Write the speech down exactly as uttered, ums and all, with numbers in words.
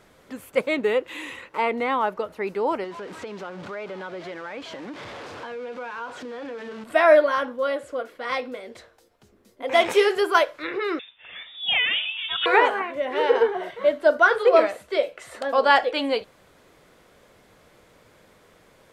understand it, and now I've got three daughters. It seems I've bred another generation. I remember I asked Nana in a very loud voice what fag meant, and then she was just like, mm-hmm. Yeah. It's a bundle Cigarette. of sticks. Bundle oh, that of sticks. thing that